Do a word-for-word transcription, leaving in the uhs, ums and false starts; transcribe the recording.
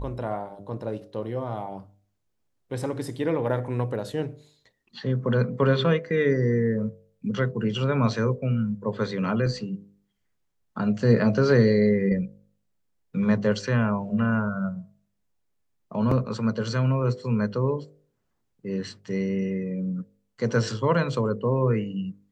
contra, contradictorio a, pues, a lo que se quiere lograr con una operación. Sí, por, e- por eso hay que recurrir demasiado con profesionales y antes, antes de meterse a una, a uno, a someterse a uno de estos métodos, este, que te asesoren sobre todo y